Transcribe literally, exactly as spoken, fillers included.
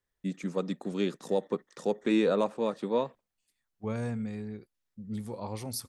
et tu vas découvrir trois, pa- trois pays à la fois, tu vois. Ouais, mais niveau argent, ça